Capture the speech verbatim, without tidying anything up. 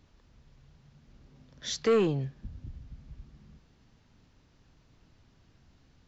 штейн